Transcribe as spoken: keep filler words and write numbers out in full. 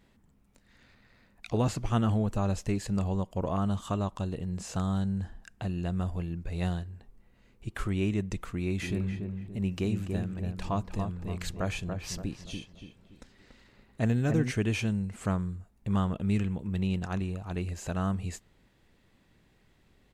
Allah subhanahu wa ta'ala states in the Holy Quran, خَلَقَ الْإِنسَانَ أَلَّمَهُ الْبَيَانِ. He created the creation, creation and He gave he them and He taught them the expression of speech. And in another and tradition from Imam Amir al-Mu'mineen Ali alayhi salam, he